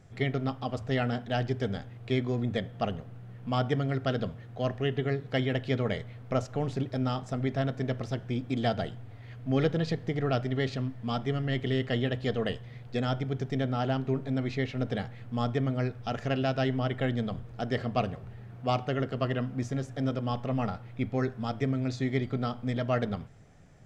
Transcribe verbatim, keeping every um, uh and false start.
കേണ്ടുന്ന അവസ്ഥയാണ് രാജ്യത്തെന്ന് കെ ഗോവിന്ദൻ പറഞ്ഞു. മാധ്യമങ്ങൾ പലതും കോർപ്പറേറ്റുകൾ കൈയടക്കിയതോടെ പ്രസ് കൗൺസിൽ എന്ന സംവിധാനത്തിൻ്റെ പ്രസക്തി ഇല്ലാതായി. മൂലധന ശക്തികളുടെ അധിനിവേശം മാധ്യമ മേഖലയെ കൈയടക്കിയതോടെ ജനാധിപത്യത്തിൻ്റെ നാലാം തൂൺ എന്ന വിശേഷണത്തിന് മാധ്യമങ്ങൾ അർഹരല്ലാതായി മാറിക്കഴിഞ്ഞെന്നും അദ്ദേഹം പറഞ്ഞു. വാർത്തകൾക്ക് പകരം ബിസിനസ് എന്നത് മാത്രമാണ് ഇപ്പോൾ മാധ്യമങ്ങൾ സ്വീകരിക്കുന്ന നിലപാടെന്നും